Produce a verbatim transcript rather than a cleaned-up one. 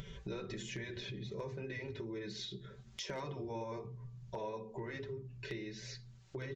The district is often linked with Childwall or Great Case, which